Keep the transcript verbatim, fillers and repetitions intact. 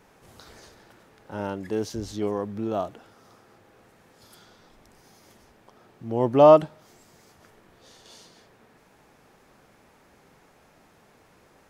And this is your blood. More blood.